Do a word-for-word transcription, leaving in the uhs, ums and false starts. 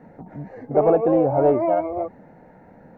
Double चली आ गई।